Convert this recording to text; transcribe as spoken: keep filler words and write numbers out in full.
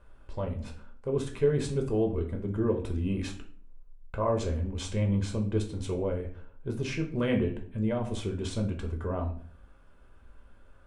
planes that was to carry Smith Oldwick and the girl to the east. Tarzan was standing some distance away as the ship landed and the officer descended to the ground.